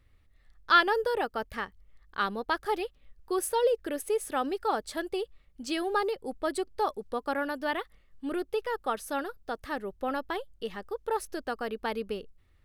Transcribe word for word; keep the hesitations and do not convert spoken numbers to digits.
ଆନନ୍ଦର କଥା, ଆମ ପାଖରେ କୁଶଳୀ କୃଷି ଶ୍ରମିକ ଅଛନ୍ତି ଯେଉଁମାନେ ଉପଯୁକ୍ତ ଉପକରଣ ଦ୍ୱାରା ମୃତ୍ତିକା କର୍ଷଣ ତଥା ରୋପଣ ପାଇଁ ଏହାକୁ ପ୍ରସ୍ତୁତ କରିପାରିବେ